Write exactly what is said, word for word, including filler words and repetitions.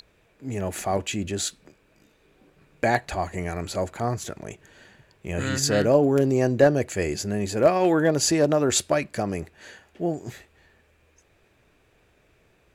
you know, Fauci just back-talking on himself constantly. You know, mm-hmm. he said, oh, we're in the endemic phase. And then he said, oh, we're going to see another spike coming. Well,